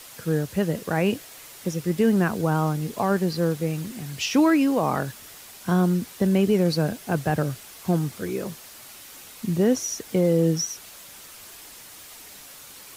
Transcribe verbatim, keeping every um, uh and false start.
career pivot, right? Because if you're doing that well and you are deserving, and I'm sure you are, um, then maybe there's a, a better home for you. This is